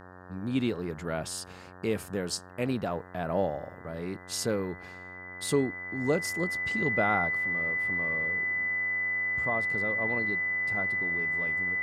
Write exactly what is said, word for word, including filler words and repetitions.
immediately address if there's any doubt at all, right? So, so let's let's peel back from a from a process, because I, I want to get tactical with like